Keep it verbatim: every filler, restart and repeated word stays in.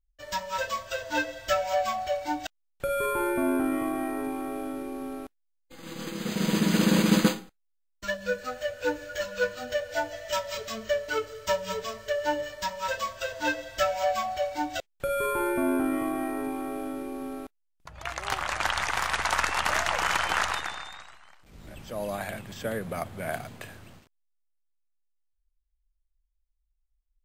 That's all I have to say about that.